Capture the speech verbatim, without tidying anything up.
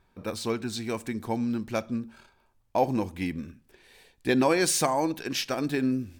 Das sollte sich auf den kommenden Platten auch noch geben. Der neue Sound entstand in